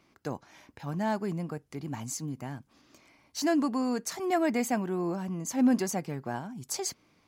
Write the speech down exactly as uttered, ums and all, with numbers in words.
또 변화하고 있는 것들이 많습니다. 신혼부부 천 명을 대상으로 한 설문조사 결과 칠십